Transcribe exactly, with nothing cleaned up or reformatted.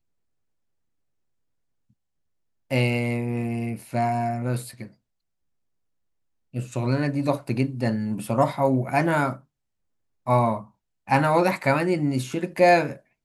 آه فبس كده. الشغلانة دي ضغط جدا بصراحة، وأنا اه أنا واضح كمان إن الشركة